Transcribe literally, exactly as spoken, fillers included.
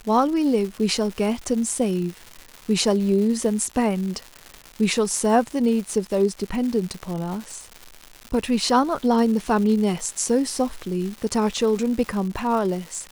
While we live, we shall get and save, we shall use and spend, we shall serve the needs of those dependent upon us. But we shall not line the family nest so softly that our children become powerless,